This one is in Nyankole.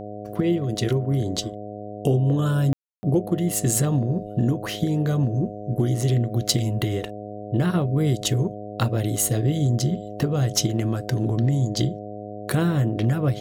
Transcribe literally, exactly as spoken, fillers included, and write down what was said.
kweyongyera obwingi, omwanya gw'okuriisizamu n'okuhingamu gwizire nigukyendeera. N'ahabw'ekyo abariisa baingi tibakiine matongo maingi kandi n'abahingi